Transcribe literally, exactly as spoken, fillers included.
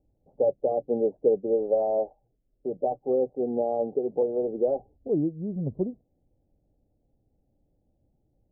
stepped up and just get a bit of uh, bit of back work and um, get the body ready to go. Well, you're using the footy?